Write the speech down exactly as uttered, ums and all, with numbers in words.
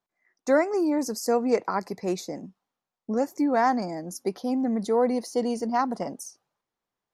During the years of Soviet occupation, Lithuanians became the majority of city's inhabitants.